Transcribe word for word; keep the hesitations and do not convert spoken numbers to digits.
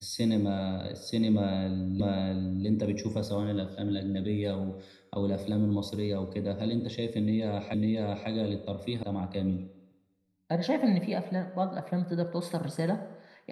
السينما السينما اللي انت بتشوفها، سواء الافلام الاجنبيه او او الافلام المصريه او كده، هل انت شايف ان هي ان هي حاجه للترفيه مع كامل؟ انا شايف ان في افلام، بعض الافلام تقدر توصل رساله.